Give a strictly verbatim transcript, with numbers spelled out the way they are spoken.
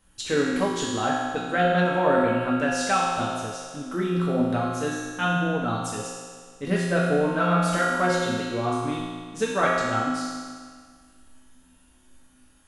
It's true in cultured life that the red men of Oregon have their scalp dances, and green corn dances, and war dances. It is therefore no abstract question that you ask me, is it right to dance?